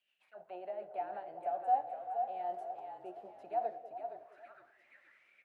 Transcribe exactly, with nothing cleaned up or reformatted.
Beta, gamma, and delta, and they can together together.